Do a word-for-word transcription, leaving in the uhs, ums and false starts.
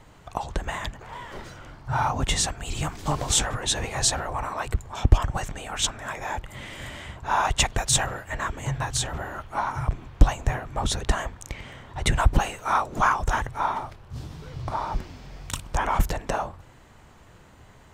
older man, uh, which is a medium normal server. So if you guys ever want to like hop on with me or something like that, uh, check that server, and I'm in that server, uh, I'm playing there most of the time. I do not play uh, WoW that uh, um, that often though.